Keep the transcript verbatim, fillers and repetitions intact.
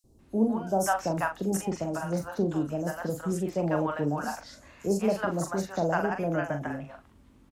Un dels camps principals d'estudi de l'astrofísica molecular és la formació estel·lar i planetària.